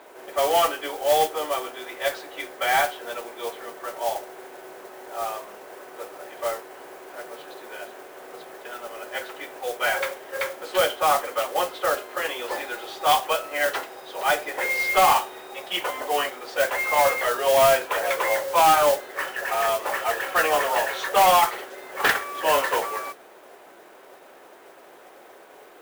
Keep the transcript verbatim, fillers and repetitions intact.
If I wanted to do all of them, I would do the execute batch, and then it would go through and print all. Um, but if I, let's just do that. Let's pretend I'm going to execute the whole batch. That's what I was talking about. Once it starts printing, you'll see there's a stop button here, so I can hit stop and keep it from going to the second card if I realize I have the wrong file, um, I was printing on the wrong stock, so on and so forth.